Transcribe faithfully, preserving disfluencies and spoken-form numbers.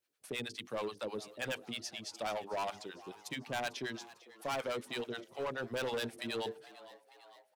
Fantasy Pros that was N F B C-style rosters with two catchers, five outfielders, corner, middle, infield,